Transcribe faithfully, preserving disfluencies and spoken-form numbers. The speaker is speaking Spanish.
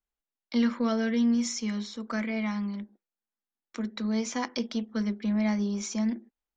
El jugador inició su carrera en el Portuguesa, equipo de Primera División.